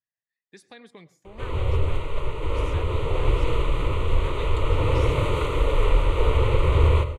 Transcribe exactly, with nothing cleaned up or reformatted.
This plane was going four hundred miles per hour.